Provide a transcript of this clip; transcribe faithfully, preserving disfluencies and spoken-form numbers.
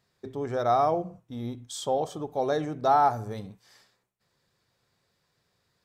diretor-geral e sócio do Colégio Darwin.